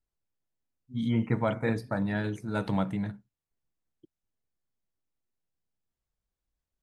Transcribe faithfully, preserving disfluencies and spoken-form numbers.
¿Y en qué parte de España es la tomatina?